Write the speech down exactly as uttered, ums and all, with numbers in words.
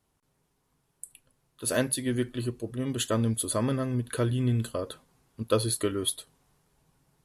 Das einzige wirkliche Problem bestand im Zusammenhang mit Kaliningrad, und das ist gelöst.